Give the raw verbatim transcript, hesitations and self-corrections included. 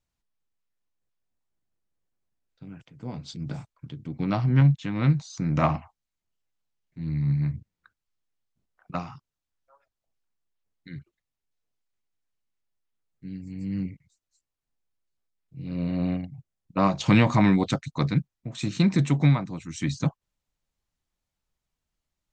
등할 때도 안 쓴다. 근데 누구나 한 명쯤은 쓴다. 음, 나. 음, 음, 음, 나 전혀 감을 못 잡겠거든. 혹시 힌트 조금만 더 줄 수 있어?